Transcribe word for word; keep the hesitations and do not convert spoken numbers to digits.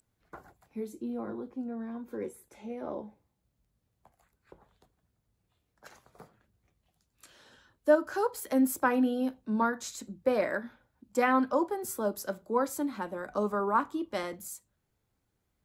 Here's Eeyore looking around for his tail. Though Copes and Spiny marched bare down open slopes of gorse and heather, over rocky beds